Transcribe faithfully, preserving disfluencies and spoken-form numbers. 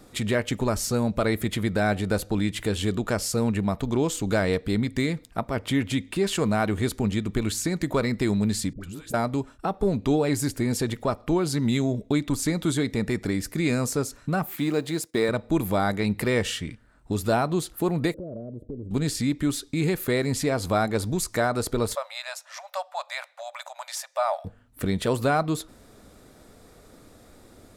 de articulação para a efetividade das políticas de educação de Mato Grosso, GAEP-M T, a partir de questionário respondido pelos cento e quarenta e um municípios do estado, apontou a existência de quatorze mil oitocentos e oitenta e três crianças na fila de espera por vaga em creche. Os dados foram declarados pelos municípios e referem-se às vagas buscadas pelas famílias junto ao poder público municipal. Frente aos dados,